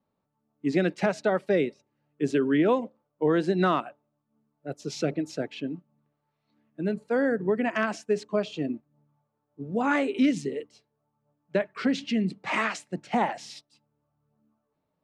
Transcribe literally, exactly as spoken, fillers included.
He's going to test our faith. Is it real or is it not? That's the second section. And then third, we're going to ask this question. Why is it that Christians pass the test?